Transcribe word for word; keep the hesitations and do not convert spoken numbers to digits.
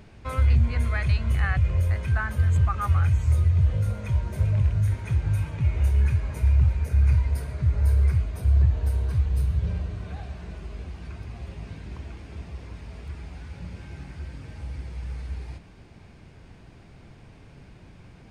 Indian wedding at Atlantis, Bahamas.